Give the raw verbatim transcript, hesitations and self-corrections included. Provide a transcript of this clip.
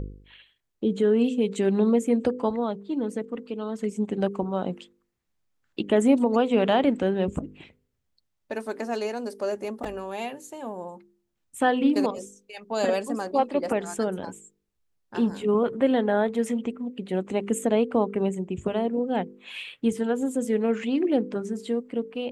Y yo dije, yo no me siento cómoda aquí, no sé por qué no me estoy sintiendo cómoda aquí. Y casi me pongo a llorar, entonces me fui. ¿Pero fue que salieron después de tiempo de no verse o que tenían Salimos, tiempo de verse salimos más bien, pero cuatro ya estaban cansados? personas. Y Ajá. yo de la nada, yo sentí como que yo no tenía que estar ahí, como que me sentí fuera de lugar. Y es una sensación horrible, entonces yo creo que